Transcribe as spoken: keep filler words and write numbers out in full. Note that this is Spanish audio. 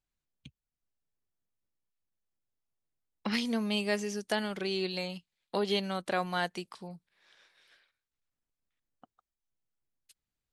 Ay, no me digas eso tan horrible. Oye, no, traumático.